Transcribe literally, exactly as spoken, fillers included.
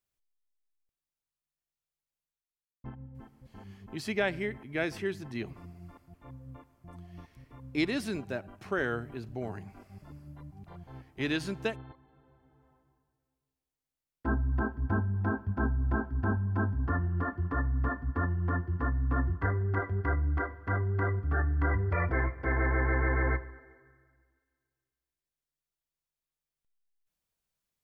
You see, guys, here, guys, here's the deal. It isn't that prayer is boring. It isn't that